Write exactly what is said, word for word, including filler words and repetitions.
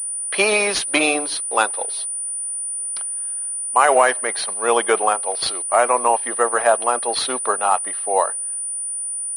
Peas, beans, lentils. My wife makes some really good lentil soup. I don't know if you've ever had lentil soup or not before.